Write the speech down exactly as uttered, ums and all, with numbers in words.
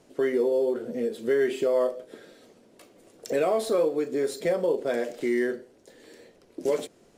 pre-oiled, and it's very sharp. And also with this camo pack here, what